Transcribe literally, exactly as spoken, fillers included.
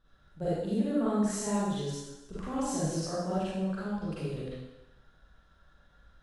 But even among savages, the processes are much more complicated.